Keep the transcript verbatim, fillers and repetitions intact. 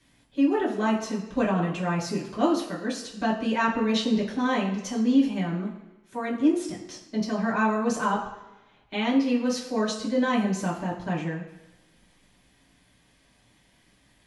He would have liked to put on a dry suit of clothes first, but the apparition declined to leave him for an instant until her hour was up, and he was forced to deny himself that pleasure.